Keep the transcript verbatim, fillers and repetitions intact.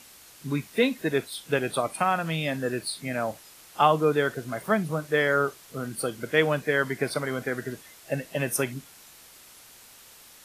we think that it's that it's autonomy and that it's, you know, I'll go there because my friends went there, and it's like, but they went there because somebody went there because, and and it's like,